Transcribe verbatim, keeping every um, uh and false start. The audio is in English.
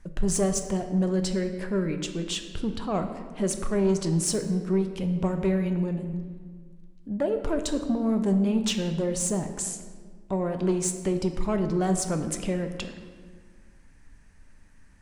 possessed that military courage which Plutarch has praised in certain Greek and barbarian women. They partook more of the nature of their sex, or at least they departed less from its character.